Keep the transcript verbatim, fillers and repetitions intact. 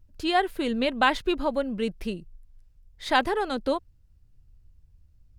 টিয়ার ফিল্মের বাষ্পীভবন বৃদ্ধি, সাধারণত